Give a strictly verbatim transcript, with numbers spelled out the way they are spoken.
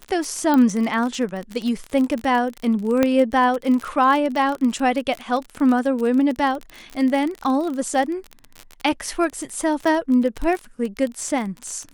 those sums in algebra that you think about and worry about and cry about and try to get help from other women about, and then, all of a sudden, X works itself out into perfectly good sense.